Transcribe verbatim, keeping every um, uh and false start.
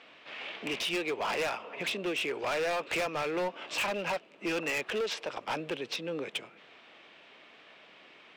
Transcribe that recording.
이제 지역에 와야, 혁신도시에 와야 그야말로 산학연의 클러스터가 만들어지는 거죠.